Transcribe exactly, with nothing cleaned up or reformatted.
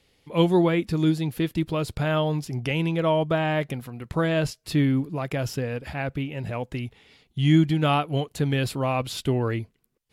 overweight to losing fifty plus pounds and gaining it all back, and from depressed to, like I said, happy and healthy. You do not want to miss Rob's story.